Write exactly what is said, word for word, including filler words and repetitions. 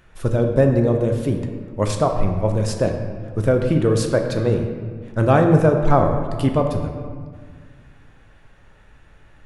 without bending of their feet, or stopping of their step, without heed or respect to me, and I am without power to keep up to them.